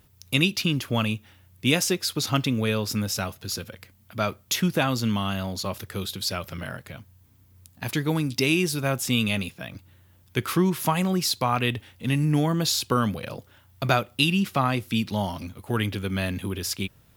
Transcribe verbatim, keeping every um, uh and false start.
In eighteen twenty, the Essex was hunting whales in the South Pacific, about two thousand miles off the coast of South America. After going days without seeing anything, the crew finally spotted an enormous sperm whale, about eighty-five feet long, according to the men who had escaped.